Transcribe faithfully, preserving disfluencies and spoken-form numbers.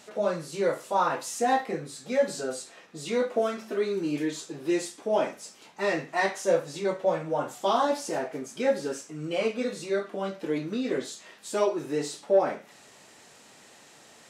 zero point zero five seconds gives us zero point three meters this point. And x of zero point one five seconds gives us negative zero point three meters, so this point.